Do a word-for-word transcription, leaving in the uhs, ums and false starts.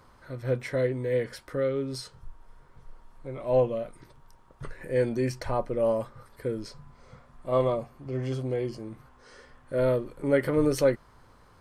I've had Triton A X Pros and all that, and these top it all because I don't know, they're just amazing. Uh, and they come in this like